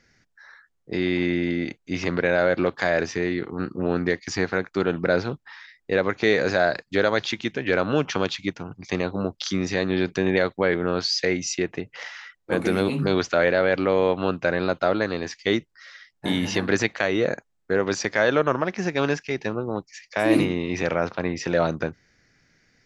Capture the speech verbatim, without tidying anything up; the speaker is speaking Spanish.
y, y siempre era verlo caerse. Y un, hubo un día que se fracturó el brazo. Era porque, o sea, yo era más chiquito, yo era mucho más chiquito. Él tenía como quince años, yo tendría como ahí unos seis siete. Pero Ok. entonces me, me gustaba ir a verlo montar en la tabla, en el skate, y siempre se caía. Pero pues se cae lo normal que se cae un skate, ¿no? Como que se caen Sí. y, y se raspan y se levantan.